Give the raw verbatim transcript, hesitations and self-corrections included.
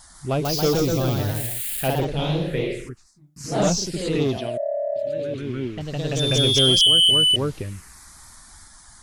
Like, like Sophie Viner, had the kind of face which left the stage on and the very work, work, working.